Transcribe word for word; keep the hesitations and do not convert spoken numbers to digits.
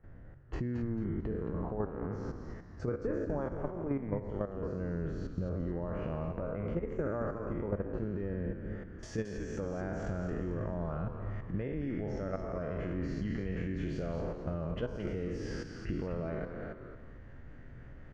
two different coordinates. So at this point, probably most of our listeners know who you are, Sean, but in case there are some people that have tuned in since the last time that you were on, maybe we'll start off by introduce, you can introduce yourself, um, just in case people are like,